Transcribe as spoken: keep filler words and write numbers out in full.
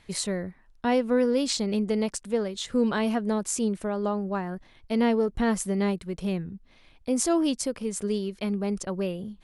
Sir, I have a relation in the next village whom I have not seen for a long while, and I will pass the night with him. And so he took his leave and went away.